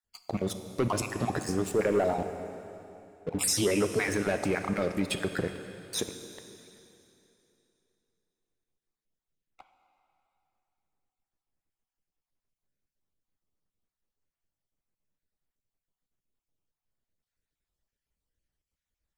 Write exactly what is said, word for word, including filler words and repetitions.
como, pues, así como que si eso fuera la, el cielo, pues es la tierra, mejor dicho, yo creo. Sí.